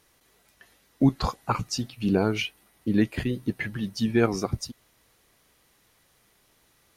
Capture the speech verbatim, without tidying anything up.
Outre Arctic Village, il écrit et publie divers articles.